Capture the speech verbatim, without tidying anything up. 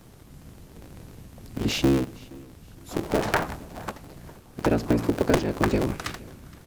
Wisi super. Teraz Państwu pokażę, jak on działa.